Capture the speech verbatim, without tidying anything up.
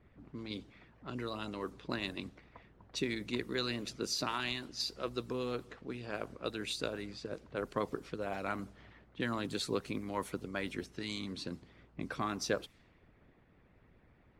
me underline the word planning, to get really into the science of the book. We have other studies that, that are appropriate for that. I'm generally just looking more for the major themes and, and concepts.